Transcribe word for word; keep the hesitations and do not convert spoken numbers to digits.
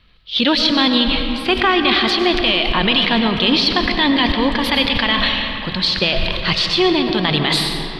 広島に世界で初めてアメリカの原子爆弾が投下されてから今年ではちじゅうねんとなります。